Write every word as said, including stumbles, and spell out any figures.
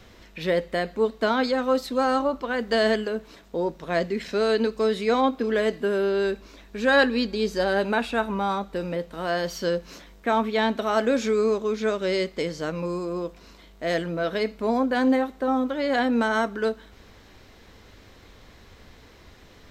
J'étais pourtant hier au soir auprès d'elle, auprès du feu nous causions tous les deux. Je lui disais, ma charmante maîtresse, quand viendra le jour où j'aurai tes amours? Elle me répond d'un air tendre et aimable,